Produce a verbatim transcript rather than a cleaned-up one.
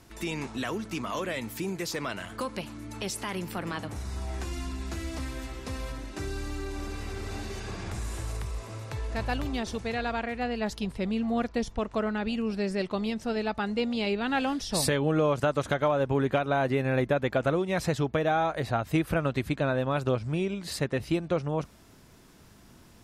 TIN, la última hora en fin de semana. COPE, estar informado. Cataluña supera la barrera de las quince mil muertes por coronavirus desde el comienzo de la pandemia. Iván Alonso. Según los datos que acaba de publicar la Generalitat de Cataluña, se supera esa cifra. Notifican además dos mil setecientos nuevos